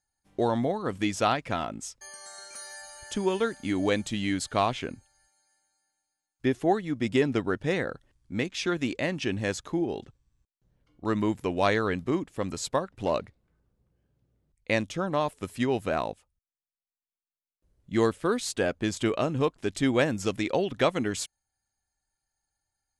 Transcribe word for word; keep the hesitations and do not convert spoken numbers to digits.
or more of these icons to alert you when to use caution. Before you begin the repair, make sure the engine has cooled. Remove the wire and boot from the spark plug and turn off the fuel valve. Your first step is to unhook the two ends of the old governor.